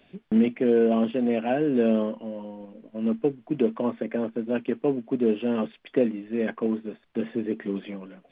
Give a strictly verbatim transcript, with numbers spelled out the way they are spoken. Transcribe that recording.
mais qu'en général, euh, on n'a pas beaucoup de conséquences. C'est-à-dire qu'il n'y a pas beaucoup de gens hospitalisés à cause de, de ces éclosions-là.